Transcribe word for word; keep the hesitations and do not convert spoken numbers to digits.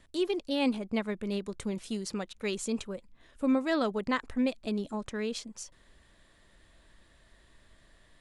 Even Anne had never been able to infuse much grace into it, for Marilla would not permit any alterations.